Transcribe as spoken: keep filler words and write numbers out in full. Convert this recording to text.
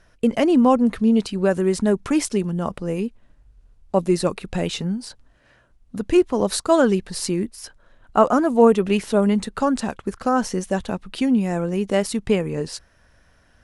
In any modern community where there is no priestly monopoly of these occupations, the people of scholarly pursuits are unavoidably thrown into contact with classes that are pecuniarily their superiors.